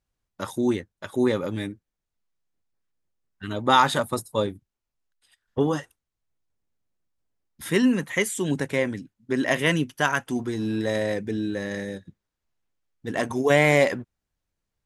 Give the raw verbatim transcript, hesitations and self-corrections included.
اخويا اخويا بامان. انا بعشق فاست فايف. هو فيلم تحسه متكامل بالاغاني بتاعته بال بال بالاجواء.